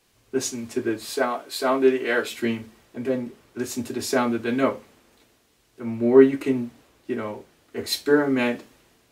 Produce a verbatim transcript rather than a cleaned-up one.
listen to the sound, sound of the airstream, and then listen to the sound of the note. The more you can, you know, experiment